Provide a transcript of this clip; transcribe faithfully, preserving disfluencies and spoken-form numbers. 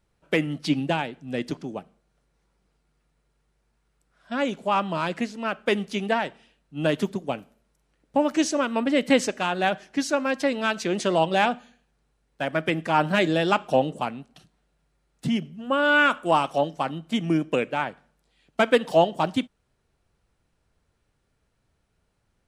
เป็นจริงได้ในทุกๆวันให้ความหมายคริสต์มาสเป็นจริงได้ในทุกๆวันเพราะว่าคริสต์มาสมันไม่ใช่เทศกาลแล้วคริสต์มาสไม่ใช่งานเฉลิมฉลองแล้วแต่มันเป็นการให้และรับของขวัญที่มากกว่าของขวัญที่มือเปิดได้มันเป็นของขวัญที่